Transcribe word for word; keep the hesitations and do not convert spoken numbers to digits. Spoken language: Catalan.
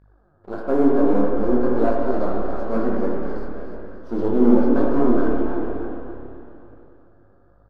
L'espai interior presenta pilastres dòriques quasi exemples, suggerint un espai columnari.